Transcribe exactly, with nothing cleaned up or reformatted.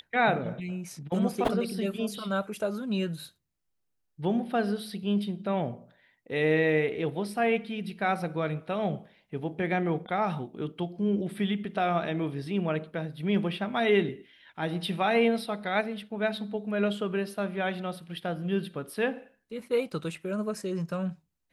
Cara, Mas eu não vamos sei fazer quando o é que deve seguinte. funcionar para os Estados Unidos. Vamos fazer o seguinte, então. É, eu vou sair aqui de casa agora, então. Eu vou pegar meu carro. Eu tô com o Felipe, tá, é meu vizinho, mora aqui perto de mim. Eu vou chamar ele. A gente vai aí na sua casa e a gente conversa um pouco melhor sobre essa viagem nossa para os Estados Unidos, pode ser? Perfeito, eu tô esperando vocês, então.